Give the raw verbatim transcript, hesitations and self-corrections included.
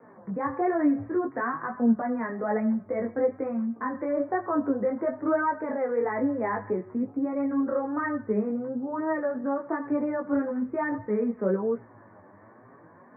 ya que lo disfruta acompañando a la intérprete. Ante esta contundente prueba que revelaría que sí tienen un romance, ninguno de los dos ha querido pronunciarse y solo busca